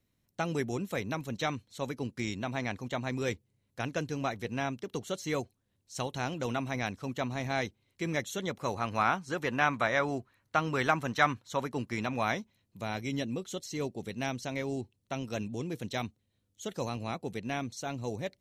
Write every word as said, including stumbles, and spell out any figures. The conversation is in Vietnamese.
tăng mười bốn phẩy năm phần trăm so với cùng kỳ năm hai nghìn không trăm hai mươi. Cán cân thương mại Việt Nam tiếp tục xuất siêu. sáu tháng đầu năm hai nghìn không trăm hai mươi hai, kim ngạch xuất nhập khẩu hàng hóa giữa Việt Nam và e u tăng mười lăm phần trăm so với cùng kỳ năm ngoái và ghi nhận mức xuất siêu của Việt Nam sang e u tăng gần bốn mươi phần trăm. Xuất khẩu hàng hóa của Việt Nam sang hầu hết